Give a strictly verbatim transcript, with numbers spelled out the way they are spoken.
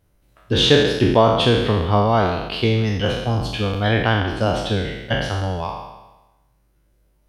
The ship's departure from Hawaii came in response to a maritime disaster at Samoa.